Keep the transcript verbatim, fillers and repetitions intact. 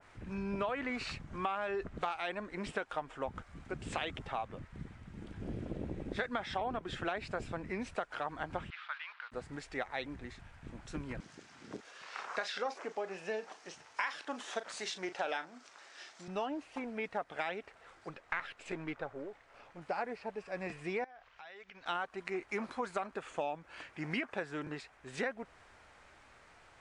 neulich mal bei einem Instagram-Vlog gezeigt habe. Ich werde mal schauen, ob ich vielleicht das von Instagram einfach hier verlinke. Das müsste ja eigentlich funktionieren. Das Schlossgebäude selbst ist achtundvierzig Meter lang, neunzehn Meter breit und achtzehn Meter hoch. Und dadurch hat es eine sehr eigenartige, imposante Form, die mir persönlich sehr gut